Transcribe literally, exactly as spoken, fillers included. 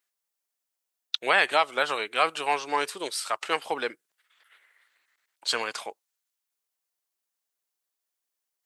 Ouais, grave, là j'aurai grave du rangement et tout, donc ce sera plus un problème. J'aimerais trop.